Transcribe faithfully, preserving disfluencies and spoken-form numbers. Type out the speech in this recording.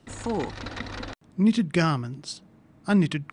four. Knitted garments are knitted